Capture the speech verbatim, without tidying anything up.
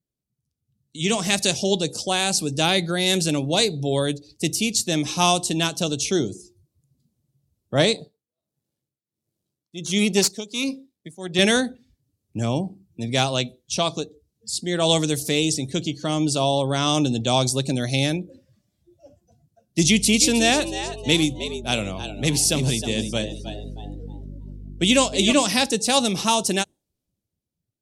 You don't have to hold a class with diagrams and a whiteboard to teach them how to not tell the truth. Right? Did you eat this cookie before dinner? No. And they've got like chocolate smeared all over their face and cookie crumbs all around and the dog's licking their hand. Did you teach them that? Maybe, maybe I don't know. Maybe somebody did, but but you don't you don't have to tell them how to not